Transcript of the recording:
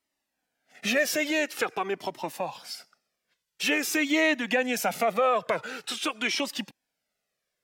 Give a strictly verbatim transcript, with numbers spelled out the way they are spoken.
J'ai essayé de faire par mes propres forces. J'ai essayé de gagner sa faveur par toutes sortes de choses qui